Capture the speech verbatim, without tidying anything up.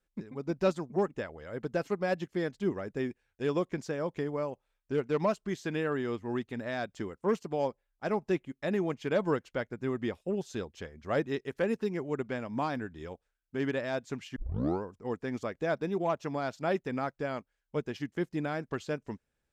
Well, it doesn't work that way, right? But that's what Magic fans do, right? They they look and say, okay, well, there there must be scenarios where we can add to it. First of all, I don't think you, anyone should ever expect that there would be a wholesale change, right? If anything, it would have been a minor deal, maybe to add some shoot or, or things like that. Then you watch them last night. They knocked down, what, they shoot fifty-nine percent from